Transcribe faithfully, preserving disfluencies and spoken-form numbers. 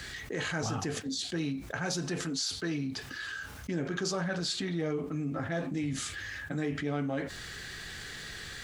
it has wow. a different speed. It has a different speed, you know, because I had a studio and I had Neve, an A P I mic.